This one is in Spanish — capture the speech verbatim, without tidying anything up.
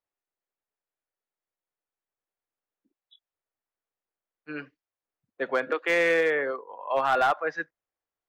Mm, Te cuento que ojalá pues